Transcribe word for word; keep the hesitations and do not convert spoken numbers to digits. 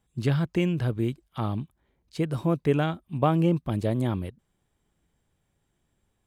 ᱡᱟᱦᱟᱸᱛᱤᱱ ᱫᱷᱟᱹᱵᱤᱡ ᱟᱢ ᱪᱮᱫᱦᱚᱸ ᱛᱮᱞᱟ ᱵᱟᱝ ᱮᱢ ᱯᱟᱸᱡᱟ ᱧᱟᱢ ᱮᱫ ᱾